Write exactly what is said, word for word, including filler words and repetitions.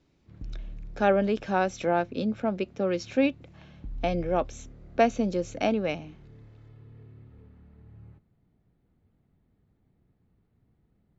Currently cars drive in from Victoria Street and drop passengers anywhere.